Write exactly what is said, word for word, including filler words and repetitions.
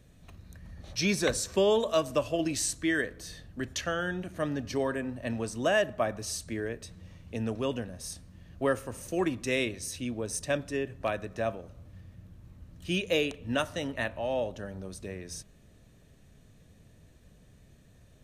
Jesus, full of the Holy Spirit, returned from the Jordan and was led by the Spirit in the wilderness, where for forty days he was tempted by the devil. He ate nothing at all during those days.